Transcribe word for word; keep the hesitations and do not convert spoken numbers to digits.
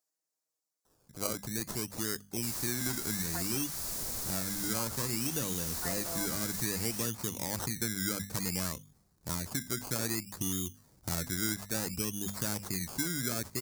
So to make sure you're included in the loop, um, you also have an email list, right? So you're obviously a whole bunch of awesome things you have coming out. Uh, super excited to, uh, to really start building this traction soon as I